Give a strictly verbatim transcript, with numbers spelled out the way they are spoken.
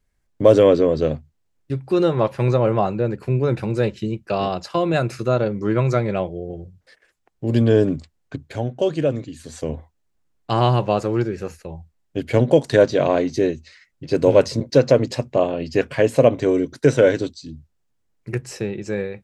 맞아, 맞아, 맞아. 육군은 막 병장 얼마 안 되는데 공군은 병장이 기니까 처음에 한 두 달은 물병장이라고. 우리는 그 병꺽이라는 게 있었어. 아, 맞아. 우리도 있었어. 이 병꺽 돼야지. 아, 이제 이제 너가 응. 진짜 짬이 찼다. 이제 갈 사람 대우를 그때서야 해줬지. 그치. 이제